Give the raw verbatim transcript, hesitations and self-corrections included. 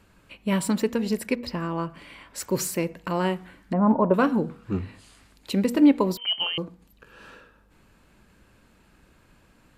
Já jsem si to vždycky přála zkusit, ale nemám odvahu. Hmm. Čím byste mě povzbudil?